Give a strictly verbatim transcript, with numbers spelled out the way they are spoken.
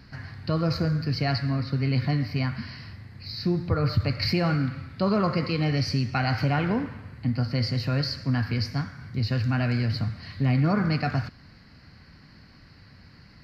Todo su entusiasmo, su diligencia, su prospección, todo lo que tiene de sí para hacer algo, entonces eso es una fiesta y eso es maravilloso. La enorme capacidad